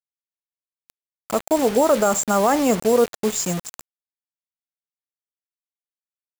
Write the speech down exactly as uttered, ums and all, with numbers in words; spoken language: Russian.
Какого года основания город Усинск?